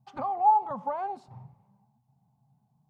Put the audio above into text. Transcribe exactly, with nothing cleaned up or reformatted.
No longer, friends.